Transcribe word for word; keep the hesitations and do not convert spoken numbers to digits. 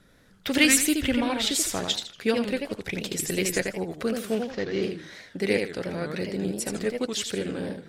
Tu vrei să fii primar și să faci. Că eu am trecut prin chestiile astea, ocupând funcția de director la grădinițe, am trecut și prin